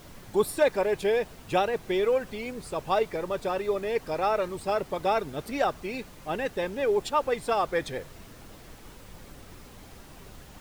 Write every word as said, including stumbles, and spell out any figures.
ગુસ્સે કરે છે જ્યારે પેરોલ ટીમ સફાઈ કર્મચારીઓને કરાર અનુસાર પગાર નથી આપતી અને તેમને ઓછા પૈસા આપે છે.